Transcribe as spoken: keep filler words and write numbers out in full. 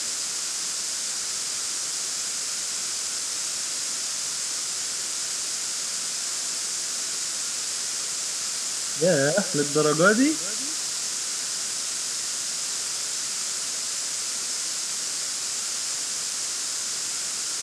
ياه للدرجة دي؟